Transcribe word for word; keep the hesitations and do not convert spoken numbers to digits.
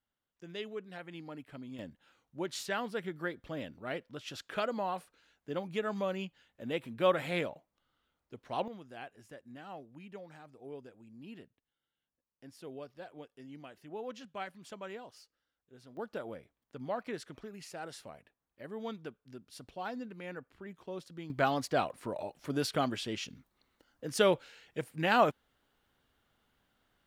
then they wouldn't have any money coming in, which sounds like a great plan, right? Let's just cut them off. They don't get our money, and they can go to hell. The problem with that is that now we don't have the oil that we needed. And so what that, what, and you might think, well, we'll just buy from somebody else. It doesn't work that way. The market is completely satisfied. Everyone, the, the supply and the demand are pretty close to being balanced out for all, for this conversation. And so if now, if